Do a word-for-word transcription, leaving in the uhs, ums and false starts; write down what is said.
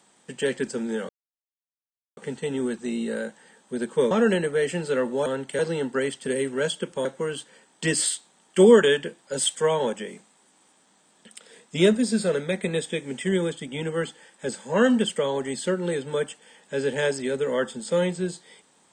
rejected something else. I'll continue with the uh, with the quote. Modern innovations that are widely embraced today rest upon distorted astrology. The emphasis on a mechanistic, materialistic universe has harmed astrology certainly as much as it has the other arts and sciences.